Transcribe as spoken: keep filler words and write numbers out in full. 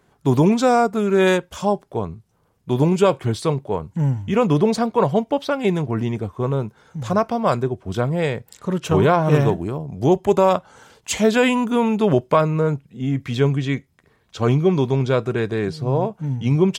노동자들의 파업권, 노동조합 결성권 음. 이런 노동상권은 헌법상에 있는 권리니까 그거는 음. 탄압하면 안 되고 보장해 그렇죠. 줘야 하는 예. 거고요. 무엇보다 최저임금도 못 받는 이 비정규직 저임금 노동자들에 대해서 음. 음. 임금